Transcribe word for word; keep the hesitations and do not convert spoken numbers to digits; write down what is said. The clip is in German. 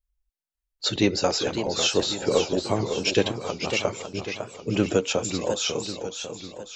Zudem saß er im Ausschuss für Europa- und Städtepartnerschaften und im Wirtschaftsausschuss.